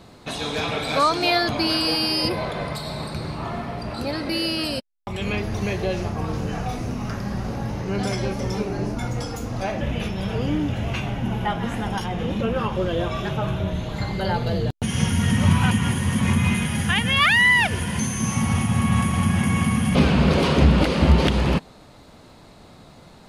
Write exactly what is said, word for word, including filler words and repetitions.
Go Milby! Milby! May may medal na kami. May medal na kami. Hmm. Tapos naka-ano? Ano ako na yan? Naka-balabal lang. Ano yan?